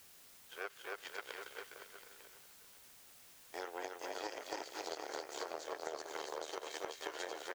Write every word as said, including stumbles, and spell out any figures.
Первый